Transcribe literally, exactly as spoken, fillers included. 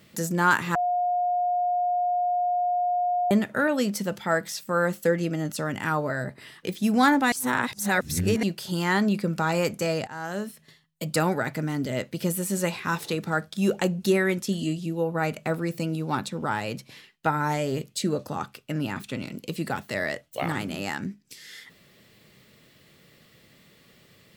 does not have in early to the parks for thirty minutes or an hour. If you want to buy sour skating, you can. You can buy it day of. I don't recommend it because this is a half day park. You, I guarantee you, you will ride everything you want to ride by two o'clock in the afternoon if you got there at wow. nine a.m.